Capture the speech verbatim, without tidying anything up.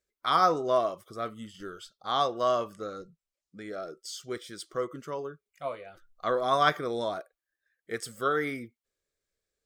I love, because I've used yours, I love the the uh, Switch's Pro Controller. Oh, yeah. I, I like it a lot. It's very